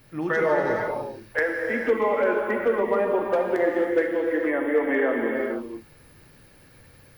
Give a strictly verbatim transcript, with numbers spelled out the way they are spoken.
Lucho. Pero el título, el título más importante que yo tengo es que mi amigo me diga